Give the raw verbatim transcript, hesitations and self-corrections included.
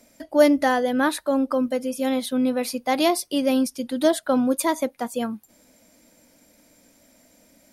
Cuenta además con competiciones universitarias y de institutos con mucha aceptación.